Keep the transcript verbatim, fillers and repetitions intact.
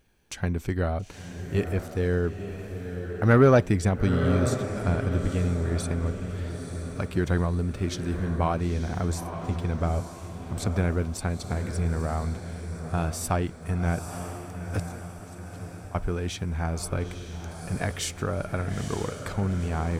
trying to figure out if they're, I mean, I really like the example you used uh, at the beginning where you're saying, like, like you were talking about limitations of the human body, and I was thinking about something I read in Science magazine around uh, sight, and that a population has like an extra, I don't remember what, cone in the eye